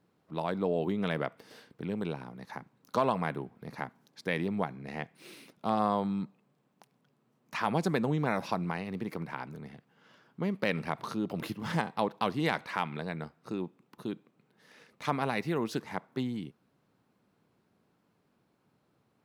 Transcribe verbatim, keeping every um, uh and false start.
ร้อยโลวิ่งอะไรแบบเป็นเรื่องเป็นราวนะครับก็ลองมาดูนะครับสเตเดียมวันนะฮะถามว่าจำเป็นต้องวิ่งมาราธอนไหมอันนี้เป็นคำถามนึงนะฮะไม่เป็นครับคือผมคิดว่าเอาเอาที่อยากทำแล้วกันเนาะคือคือทำอะไรที่เรารู้สึกแฮปปี้